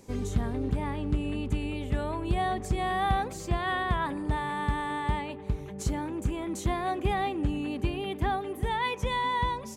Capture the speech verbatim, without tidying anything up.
敞开你的荣耀降下来，将天敞开你的同在降